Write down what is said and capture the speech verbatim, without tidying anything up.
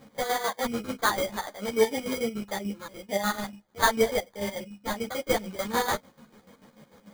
ก็อันนี้ดีใจค่ะแต่ไม่รู้ว่าพี่ยังดีใจอยู่ไหมเพราะว่างานเยอะเหลือเกินงานที่ต้องเตรียมเยอะมาก